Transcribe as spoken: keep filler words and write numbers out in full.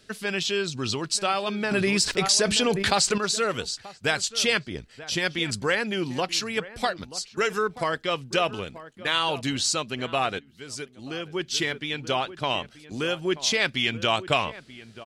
finishes, resort-style amenities, resort exceptional amenities, customer exceptional service. Customer That's service. Champion. That's Champion's brand new luxury apartments. River Park of Dublin. Now do something about it. Visit live with champion dot com. live with champion dot com.